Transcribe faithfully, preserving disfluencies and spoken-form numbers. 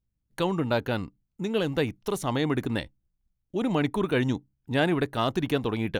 Account ഉണ്ടാക്കാൻ നിങ്ങൾ എന്താ ഇത്ര സമയമെടുക്കുന്നെ? ഒരു മണിക്കൂർ കഴിഞ്ഞു ഞാൻ ഇവിടെ കാത്തിരിക്കാൻ തുടങ്ങിയിട്ട്.